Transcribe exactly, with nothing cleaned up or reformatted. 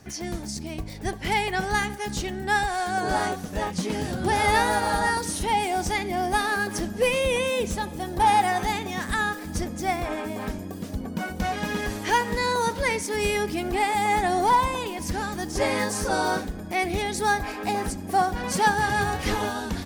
To escape the pain of life that you know, life that you know. When all else fails and you long to be something better than you are today, I know a place where you can get away. It's called the dance floor, and here's what it's for. So come